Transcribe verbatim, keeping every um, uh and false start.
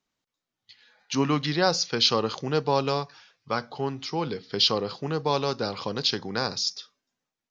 جلوگیری از فشار خون بالا و کنترل فشار خون بالا در خانه چگونه است؟